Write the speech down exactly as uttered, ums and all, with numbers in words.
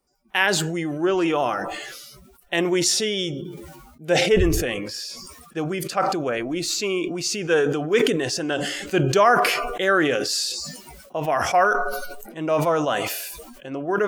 as we really are. And we see the hidden things that we've tucked away. We see we see the, the wickedness and the, the dark areas of our heart and of our life. And the Word of